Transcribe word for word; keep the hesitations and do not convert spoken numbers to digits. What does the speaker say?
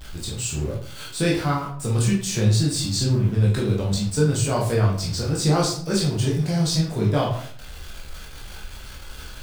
的经书了。所以他怎么去诠释启示录里面的各个东西，真的需要非常谨慎，而且要，而且我觉得应该要先回到